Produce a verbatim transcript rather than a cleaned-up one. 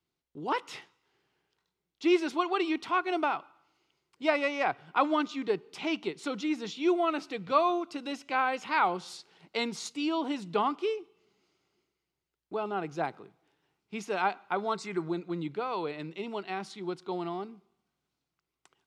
What? Jesus, what, what are you talking about? Yeah, yeah, yeah. I want you to take it. So Jesus, you want us to go to this guy's house and steal his donkey? Well, not exactly. He said, I, I want you to, when, when you go and anyone asks you what's going on,